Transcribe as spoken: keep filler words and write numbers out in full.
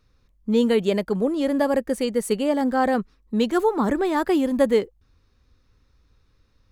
நீங்கள் எனக்கு முன் இருந்தவருக்கு செய்த சிகை அலங்காரம் மிகவும் அருமையாக இருந்தது